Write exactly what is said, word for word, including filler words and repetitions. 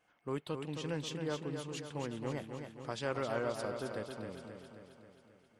로이터 통신은 시리아군 소식통을 인용해 바샤르 알아사드 대통령이